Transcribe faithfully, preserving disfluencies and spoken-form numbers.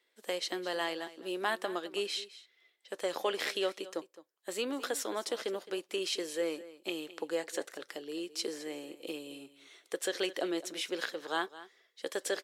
אתה ישן בלילה, ועם מה אתה מרגיש שאתה יכול לחיות איתו. אז אם עם חסרונות של חינוך ביתי, שזה אה, פוגע קצת כלכלית, שזה אה, אתה צריך להתאמץ בשביל חברה, שאתה צריך